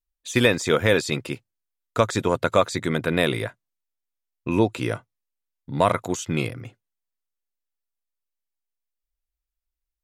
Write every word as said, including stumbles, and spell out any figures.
Silensio Helsinki, kaksituhattakaksikymmentäneljä. Lukija Markus Niemi.